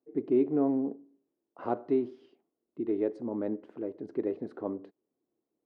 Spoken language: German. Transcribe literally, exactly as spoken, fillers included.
Begegnung hat dich, die dir jetzt im Moment vielleicht ins Gedächtnis kommt,